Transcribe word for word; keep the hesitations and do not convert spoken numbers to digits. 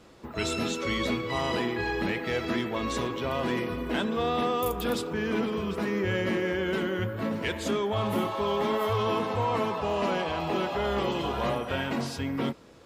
Christmas trees and holly make everyone so jolly, and love just fills the air. It's a wonderful world for a boy and a girl while dancing the